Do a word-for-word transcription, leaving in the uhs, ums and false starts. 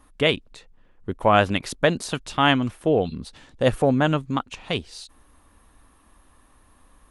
gait, requires an expense of time and forms, therefore men of much haste.